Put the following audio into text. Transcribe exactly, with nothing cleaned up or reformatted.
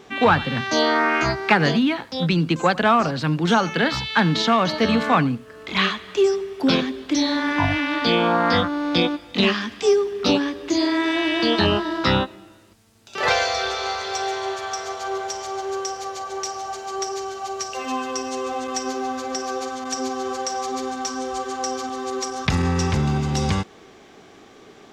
quatre. Cada dia, vint-i-quatre hores amb vosaltres en so estereofònic. Ràdio quatre. Ràdio quatre.